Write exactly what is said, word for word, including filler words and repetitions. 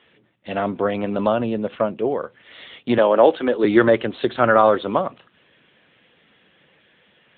and I'm bringing the money in the front door. You know, and ultimately you're making six hundred dollars a month.